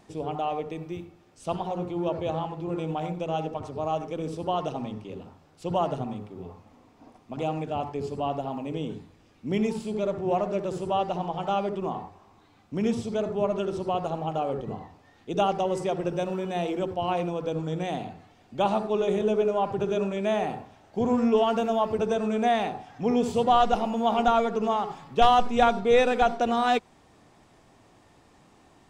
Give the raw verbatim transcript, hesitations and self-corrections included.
හඬා වැටෙද්දී සමහරු කිව්වා අපේ හාමුදුරනේ මහින්ද රාජපක්ෂ පරාජය කරේ සෝබාදහමෙන් කියලා. සෝබාදහමෙන් කිව්වා. මගේ අම්මේ තාත්තේ සෝබාදහම නෙමෙයි. මිනිස්සු කරපු වරදට සෝබාදහම හඬා වැටුණා. මිනිස්සු කරපු වරදට සෝබාදහම හඬා වැටුණා. එදා දවසේ අපිට දැනුනේ නෑ ඉර පායනව දැනුනේ නෑ. ගහකොළ හෙලවෙනවා අපිට දැනුනේ නෑ. කුරුල්ලෝ අඬනවා අපිට දැනුනේ නෑ. මුළු සෝබාදහමම හඬා වැටුණා. ජාතියක් බේරගත්ත නායක